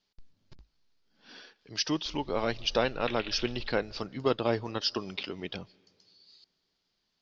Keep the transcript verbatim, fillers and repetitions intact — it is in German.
Im Sturzflug erreichen Steinadler Geschwindigkeiten von über dreihundert Stundenkilometer.